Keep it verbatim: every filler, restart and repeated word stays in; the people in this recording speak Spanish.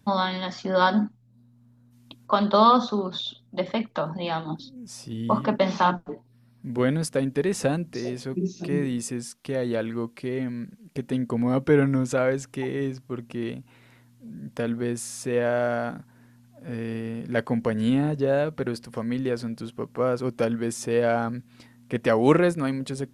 en la ciudad con todos sus defectos, digamos. ¿Vos qué Sí, pensás? bueno, está interesante eso que dices que hay algo que, mm, que te incomoda, pero no sabes qué es, porque mm, tal vez sea eh, la compañía ya, pero es tu familia, son tus papás, o tal vez sea que te aburres, no hay muchas